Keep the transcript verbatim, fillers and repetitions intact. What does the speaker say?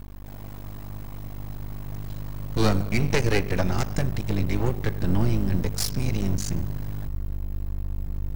who am integrated and authentically devoted to knowing and experiencing